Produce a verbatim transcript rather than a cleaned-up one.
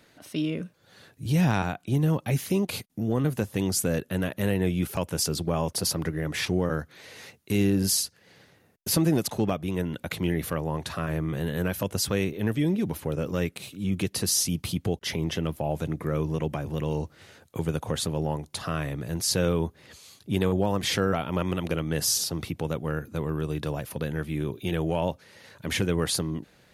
for you? Yeah, you know, I think one of the things that, and I, and I know you felt this as well to some degree, I'm sure, is something that's cool about being in a community for a long time. And, and I felt this way interviewing you before, that like you get to see people change and evolve and grow little by little over the course of a long time. And so, you know, while I'm sure I'm, I'm, I'm going to miss some people that were, that were really delightful to interview, you know, while I'm sure there were some